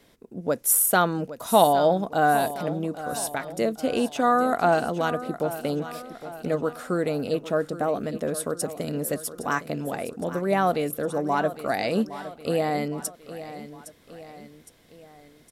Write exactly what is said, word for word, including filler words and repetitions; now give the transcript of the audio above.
what some call a kind of new perspective to H R. Uh, a lot of people think, you know, recruiting, H R development, those sorts of things, it's black and white. Well, the reality is there's a lot of gray, and